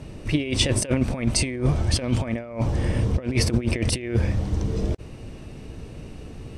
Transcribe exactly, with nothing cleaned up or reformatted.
pH at seven point two or seven point zero for at least a week or two.